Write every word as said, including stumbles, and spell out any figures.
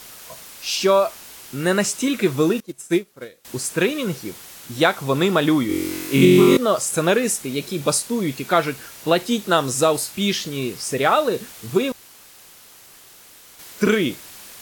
що не настільки великі цифри у стримінгів, як вони малюють. І, відповідно, сценаристи, які бастують і кажуть, платіть нам за успішні серіали, ви три